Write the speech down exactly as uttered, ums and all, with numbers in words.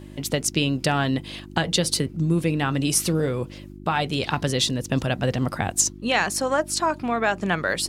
that's being done uh, just to moving nominees through by the opposition that's been put up by the Democrats. Yeah, so let's talk more about the numbers.